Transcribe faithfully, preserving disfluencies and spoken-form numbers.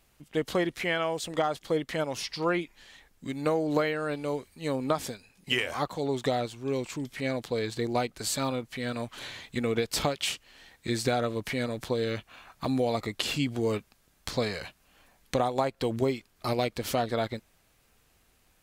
they play the piano. Some guys play the piano straight with no layering, no, you know, nothing. You yeah. know, I call those guys real, true piano players. They like the sound of the piano. You know, their touch is that of a piano player. I'm more like a keyboard player. But I like the weight. I like the fact that I can